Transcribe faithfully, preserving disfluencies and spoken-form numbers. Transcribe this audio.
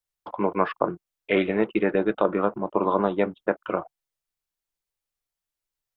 якын урнашкан, әйләнә-тирәдәге табигать матурлыгына ямь өстәп тора.